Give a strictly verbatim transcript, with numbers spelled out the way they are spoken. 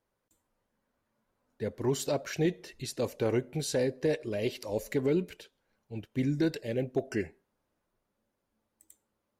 Der Brustabschnitt ist auf der Rückenseite leicht aufgewölbt und bildet einen Buckel.